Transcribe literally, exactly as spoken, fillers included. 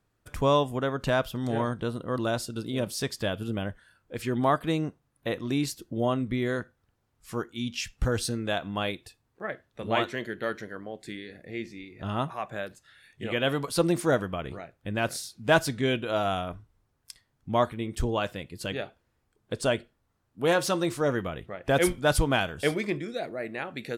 twelve, whatever taps or more, yeah. doesn't or less. It doesn't. You have six taps. It doesn't matter. If you're marketing at least one beer for each person that might right the want, light drinker, dark drinker, multi, hazy, uh-huh. hop heads. You, you know. Got everybody something for everybody, right? And that's right. that's a good uh, marketing tool. I think it's like yeah. it's like we have something for everybody. Right. That's and, that's what matters. And we can do that right now because